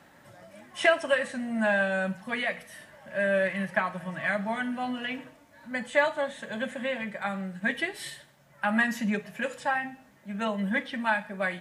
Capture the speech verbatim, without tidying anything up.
Shelteren is een uh, project uh, in het kader van de Airborne wandeling. Met shelters refereer ik aan hutjes, aan mensen die op de vlucht zijn. Je wil een hutje maken waar je